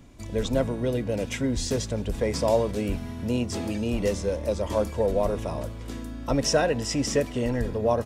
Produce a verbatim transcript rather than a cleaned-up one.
There's never really been a true system to face all of the needs that we need as a, as a hardcore waterfowler. I'm excited to see Sitka enter the water